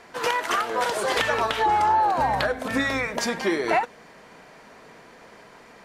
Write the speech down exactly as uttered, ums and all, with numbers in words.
이게 광고를 쓰는 거예요. 에프티 치킨.